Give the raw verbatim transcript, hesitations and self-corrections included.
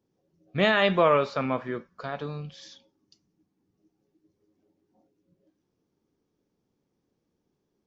May I borrow some of your cartoons?